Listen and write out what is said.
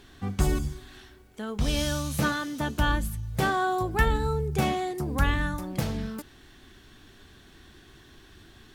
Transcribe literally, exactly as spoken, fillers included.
The wheels on the bus go round and round.